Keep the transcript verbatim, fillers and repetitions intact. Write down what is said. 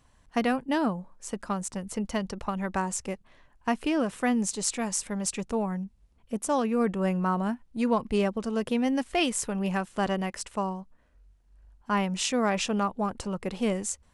"I don't know," said Constance, intent upon her basket. "I feel a friend's distress for Mister Thorne." "It's all your doing, Mamma. You won't be able to look him in the face when we have Fleda next fall." "I am sure I shall not want to look at his.